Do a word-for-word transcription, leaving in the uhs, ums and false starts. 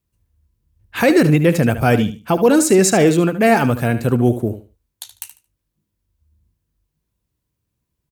Haidar ne ɗanta na fari, haƙurinsa ya sa ya zo na ɗaya a makarantar boko.